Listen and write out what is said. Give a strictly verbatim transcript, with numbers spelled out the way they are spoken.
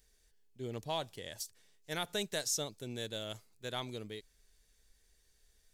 doing a podcast. And I think that's something that uh, that I'm going to be